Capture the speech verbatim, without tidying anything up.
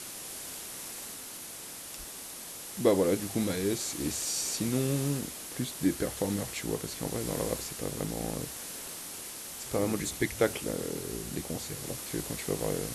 Bah voilà, du coup Maes, et sinon, plus des performeurs, tu vois, parce qu'en vrai, dans le rap, c'est pas vraiment... Euh, c'est pas vraiment du spectacle, euh, les concerts, alors que quand tu vas voir... Euh,